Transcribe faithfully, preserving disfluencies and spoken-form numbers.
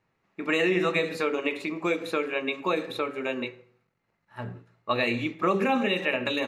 ఇప్పుడు ఏదో ఇది ఒక ఎపిసోడ్, నెక్స్ట్ ఇంకో ఎపిసోడ్ చూడండి, ఇంకో ఎపిసోడ్ చూడండి. ఒక ఈ ప్రోగ్రామ్ రిలేటెడ్ అంటలేదు,